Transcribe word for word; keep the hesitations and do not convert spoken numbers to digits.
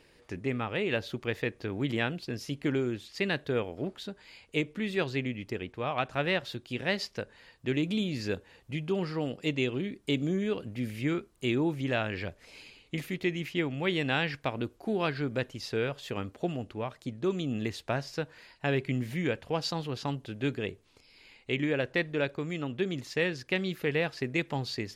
Desmarais et la sous-préfète Williams, ainsi que le sénateur Roux et plusieurs élus du territoire à travers ce qui reste de l'église, du donjon et des rues et murs du vieux et haut village. Il fut édifié au Moyen-Âge par de courageux bâtisseurs sur un promontoire qui domine l'espace avec une vue à trois cent soixante degrés. Élu à la tête de la commune en deux mille seize, Camille Feller s'est dépensé